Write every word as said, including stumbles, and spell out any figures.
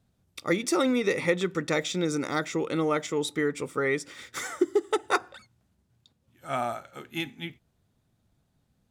Are you telling me that hedge of protection is an actual intellectual spiritual phrase? uh, it, it,